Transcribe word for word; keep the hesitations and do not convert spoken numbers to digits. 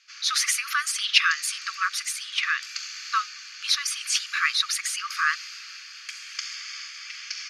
熟食小販市場是獨立式市場，到必須是持牌熟食小販。